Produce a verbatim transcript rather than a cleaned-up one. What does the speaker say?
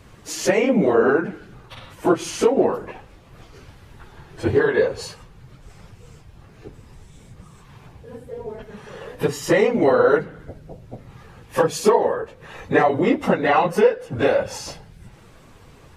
Same word for sword. So here it is. The same word for sword. Now we pronounce it this.